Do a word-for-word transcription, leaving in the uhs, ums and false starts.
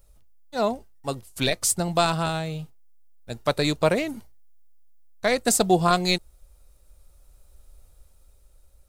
you know, mag-flex ng bahay. Nagpatayo pa rin. Kahit nasa buhangin,